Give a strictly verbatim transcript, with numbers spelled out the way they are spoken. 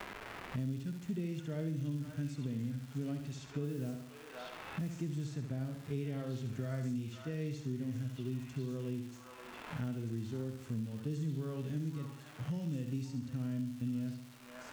And we took two days driving home to Pennsylvania. We like to split it up. That gives us about eight hours of driving each day, so we don't have to leave too early out of the resort from Walt Disney World, and we get home at a decent time, and yes,